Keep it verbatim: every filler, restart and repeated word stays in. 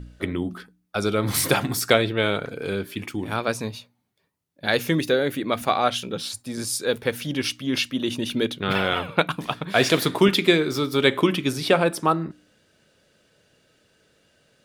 genug. Also da muss da muss gar nicht mehr äh, viel tun. Ja, weiß nicht. Ja, ich fühle mich da irgendwie immer verarscht und das, dieses äh, perfide Spiel spiele ich nicht mit. Ja, ja. Aber ich glaube, so kultige, so, so der kultige Sicherheitsmann